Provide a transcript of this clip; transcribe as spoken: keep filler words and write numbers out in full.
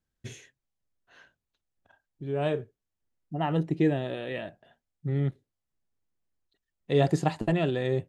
مش عارف. انا عملت كده يعني. امم. ايه، هتسرح تاني ولا ايه؟